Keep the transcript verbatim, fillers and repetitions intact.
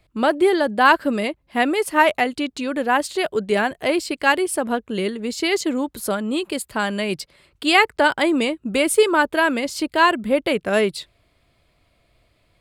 मध्य लद्दाखमे हेमिस हाई एल्टीट्यूट राष्ट्रीय उद्यान एहि शिकारीसभक लेल विशेष रूपसँ नीक स्थान अछि किएक तँ एहिमे बेसी मात्रामे शिकार भेटैत अछि।